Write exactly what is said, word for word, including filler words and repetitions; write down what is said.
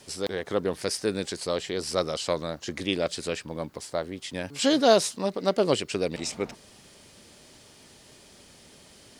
jak robią festyny czy coś, jest zadaszone, czy grilla, czy coś mogą postawić, nie? Przyda, na pewno się przyda mi spyt.